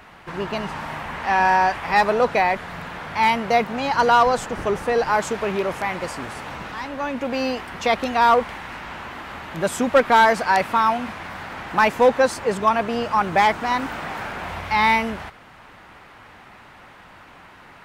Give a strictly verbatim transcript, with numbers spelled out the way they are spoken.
we can uh, have a look at, and that may allow us to fulfill our superhero fantasies. I'm going to be checking out the supercars I found. My focus is going to be on Batman, and